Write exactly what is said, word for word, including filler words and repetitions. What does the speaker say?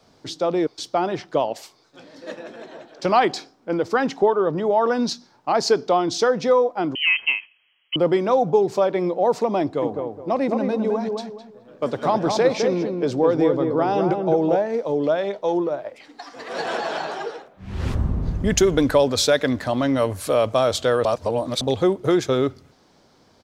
Study of Spanish golf. Tonight, in the French Quarter of New Orleans, I sit down Sergio and there'll be no bullfighting or flamenco, not even a minuet. But the conversation is worthy of a grand ole, ole, ole. You two have been called the second coming of uh, Ballesteros. Who, who's who?